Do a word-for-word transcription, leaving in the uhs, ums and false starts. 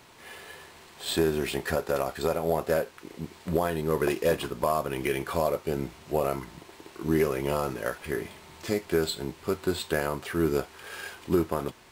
scissors and cut that off, because I don't want that winding over the edge of the bobbin and getting caught up in what I'm reeling on there. Here, take this and put this down through the loop on the